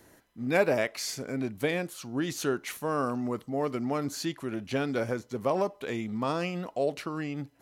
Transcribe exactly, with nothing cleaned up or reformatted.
NetX, an advanced research firm with more than one secret agenda, has developed a mind-altering